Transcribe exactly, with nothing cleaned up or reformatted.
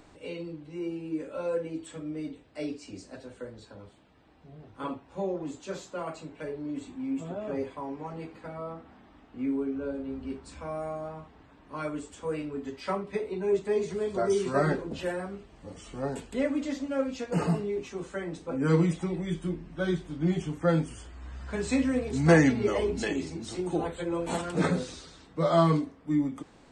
in the early to mid eighties at a friend's house. Oh. And Paul was just starting playing music. You used wow. to play harmonica, you were learning guitar, I was toying with the trumpet in those days, remember? That's right. Little jam? That's right. Yeah, we just know each other from mutual friends. But yeah, we used to, we used to, they used to, the mutual friends. Considering it's back in the eighties, it seems like a long time ago. But um, we would.